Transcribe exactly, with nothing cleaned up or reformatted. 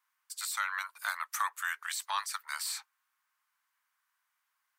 discernment and appropriate responsiveness.